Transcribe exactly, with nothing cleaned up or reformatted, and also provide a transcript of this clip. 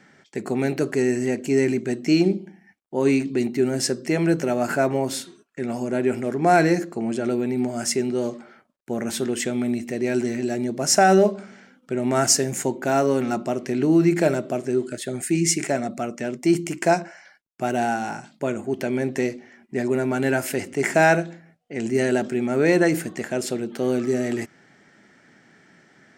Te comento que desde aquí del IPETIN, hoy veintiuno de septiembre, trabajamos en los horarios normales, como ya lo venimos haciendo por resolución ministerial desde el año pasado, pero más enfocado en la parte lúdica, en la parte de educación física, en la parte artística, para, bueno, justamente de alguna manera festejar el Día de la Primavera y festejar sobre todo el Día del